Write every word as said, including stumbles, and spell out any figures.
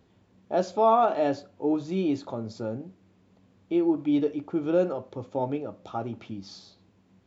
as far as Ozzy is concerned it would be the equivalent of performing a party piece